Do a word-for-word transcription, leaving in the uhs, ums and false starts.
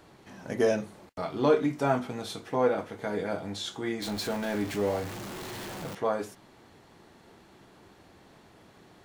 Again, lightly dampen the supplied applicator and squeeze until nearly dry. Apply